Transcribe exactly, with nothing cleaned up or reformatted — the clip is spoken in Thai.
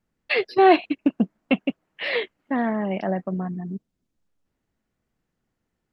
ใช่ใช่อะไรประมาณนั้น